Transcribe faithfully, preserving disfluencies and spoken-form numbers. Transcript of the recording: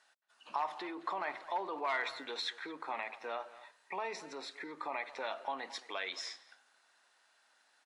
After you connect all the wires to the screw connector, place the screw connector on its place.